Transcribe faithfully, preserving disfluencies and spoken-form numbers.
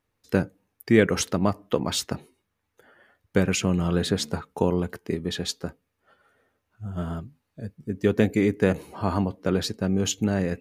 tiedostamattomasta, persoonallisesta, kollektiivisesta. Et jotenkin itse hahmottelen sitä myös näin,